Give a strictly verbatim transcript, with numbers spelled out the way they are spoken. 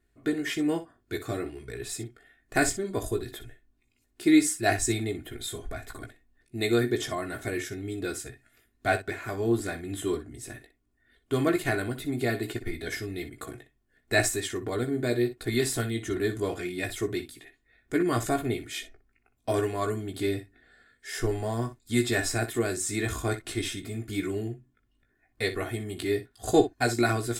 بنوشیم و به کارمون برسیم. تصمیم با خودتونه. کریس لحظه ای نمیتونه صحبت کنه. نگاهی به چهار نفرشون میندازه. بعد به هوا و زمین زل میزنه. دنبال کلماتی میگرده که پیداشون نمیکنه. دستش رو بالا میبره تا یه ثانیه جلوی واقعیت رو بگیره. ولی موفق نمیشه. آروم آروم میگه شما یه جسد رو از زیر خاک کشیدین بیرون؟ ابراهیم میگه خب از لحاظ